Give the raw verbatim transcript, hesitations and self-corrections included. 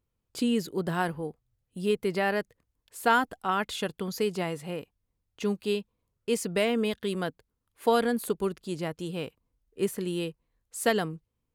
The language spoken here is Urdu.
چیز ادھار ہو یہ تجارت سات آٹھ شرطوں سے جائز ہے چونکہ اس بیع میں قیمت فوراً سپرد کی جاتی ہے اس لیے سلم